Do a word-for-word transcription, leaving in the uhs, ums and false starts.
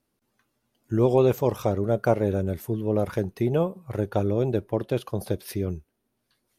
Luego de forjar una carrera en el fútbol argentino, recaló en Deportes Concepción.